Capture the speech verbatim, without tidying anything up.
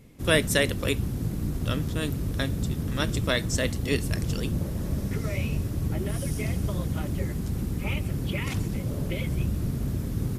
Quite excited to play. I'm, I'm actually quite excited to do this, actually. Great. Another Deadbolt hunter. Handsome Jack's been busy.